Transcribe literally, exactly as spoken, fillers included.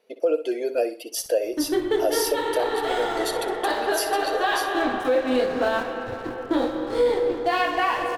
People of the United States has sometimes been understood to mean citizens. Brilliant, that. that that's